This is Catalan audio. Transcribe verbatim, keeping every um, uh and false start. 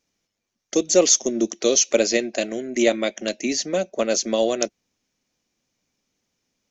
Tots els conductors presenten un diamagnetisme quan es mouen a